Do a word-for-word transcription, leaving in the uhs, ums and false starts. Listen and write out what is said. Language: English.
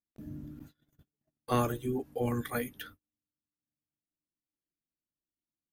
Are you all right?